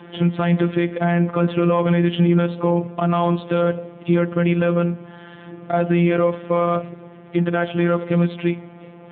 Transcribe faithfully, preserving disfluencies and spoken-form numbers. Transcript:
Scientific and Cultural Organization UNESCO announced the year twenty eleven as the year of uh, International Year of Chemistry.